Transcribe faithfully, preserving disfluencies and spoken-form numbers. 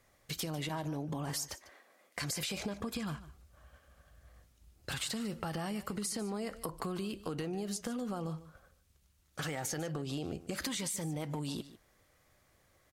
v těle žádnou bolest. Kam se všechna poděla? Proč to vypadá, jako by se moje okolí ode mě vzdalovalo? Ale já se nebojím. Jak to, že se nebojím?